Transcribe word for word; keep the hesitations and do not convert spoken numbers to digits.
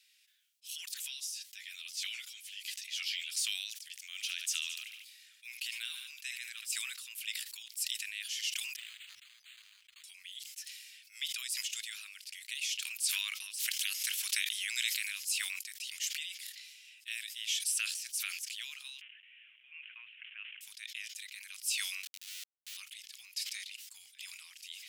Kurz gefasst, der Generationenkonflikt ist wahrscheinlich so alt wie die Menschheit selber. Und genau um den Generationenkonflikt geht es in der nächsten Stunde. Komm mit. Mit uns im Studio haben wir drei Gäste, und zwar als Vertreter von der jüngeren Generation, der Tim Spirig. Er ist sechsundzwanzig Jahre alt. Und als Vertreter von der älteren Generation, Margrit und der Rico Leonardi.